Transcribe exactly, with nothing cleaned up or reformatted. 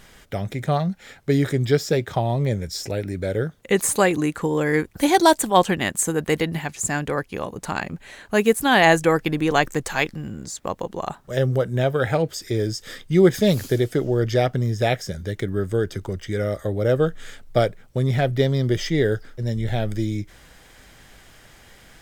Donkey Kong, but you can just say Kong and it's slightly better. It's slightly cooler. They had lots of alternates so that they didn't have to sound dorky all the time. Like, it's not as dorky to be like the Titans, blah, blah, blah. And what never helps is you would think that if it were a Japanese accent, they could revert to Gojira or whatever. But when you have Demian Bashir and then you have the